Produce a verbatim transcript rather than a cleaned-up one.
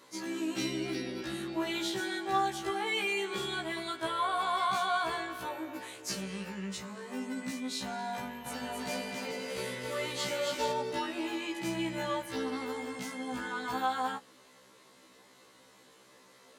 为什么吹落了淡风，青春尚在？为什么会退了他？